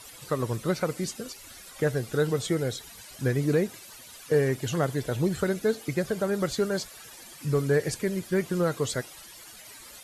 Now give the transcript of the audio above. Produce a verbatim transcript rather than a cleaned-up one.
Mezclarlo con tres artistas que hacen tres versiones de Nick Drake, eh, que son artistas muy diferentes y que hacen también versiones donde es que Nick Drake tiene una cosa